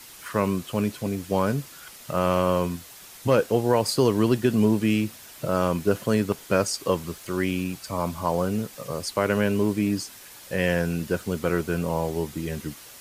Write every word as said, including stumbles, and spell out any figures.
from twenty twenty-one. Um, but overall, still a really good movie. Um, definitely the best of the three Tom Holland uh, Spider-Man movies, and definitely better than all of the Andrew